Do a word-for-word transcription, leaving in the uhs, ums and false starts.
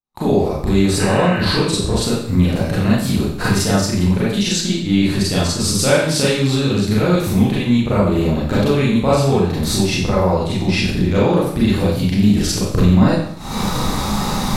Кова, по ее словам, лишится просто нет альтернативы. Христианско-демократические и христианско-социальные союзы разбирают внутренние проблемы, которые не позволят им в случае провала текущих переговоров перехватить лидерство. Понимает?